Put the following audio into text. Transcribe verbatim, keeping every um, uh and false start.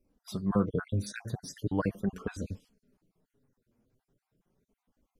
of murder and sentenced to life in prison.